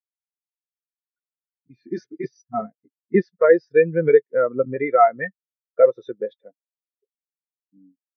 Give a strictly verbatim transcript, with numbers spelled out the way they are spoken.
इस इस इस हाँ, इस प्राइस रेंज में मेरे अ, मतलब मेरी राय में कर्व सबसे बेस्ट है। हुँ।